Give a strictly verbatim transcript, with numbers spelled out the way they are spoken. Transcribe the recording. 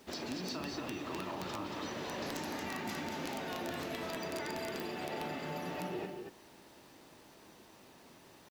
Inside the vehicle at all times.